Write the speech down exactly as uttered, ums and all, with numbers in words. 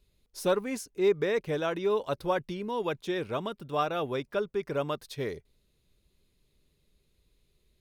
Service એ બે ખેલાડીઓ અથવા ટીમો વચ્ચે રમત દ્વારા વૈકલ્પિક રમત છે.